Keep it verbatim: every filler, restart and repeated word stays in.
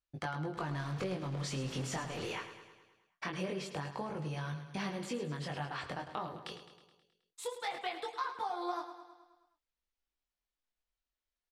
Tämä mukanaan teemamusiikin säveliä. Hän heristää korviaan ja hänen silmänsä rävähtävät auki. Superpentu Apollo!